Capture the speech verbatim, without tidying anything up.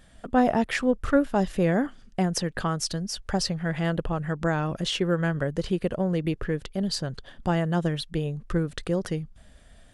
"By actual proof, I fear," answered Constance, pressing her hand upon her brow as she remembered that he could only be proved innocent by another's being proved guilty.